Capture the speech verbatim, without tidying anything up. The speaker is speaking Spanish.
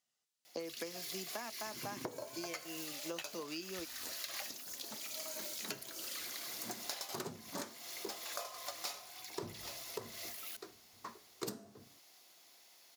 El peso así, pa, pa, pa, y el, los tobillos.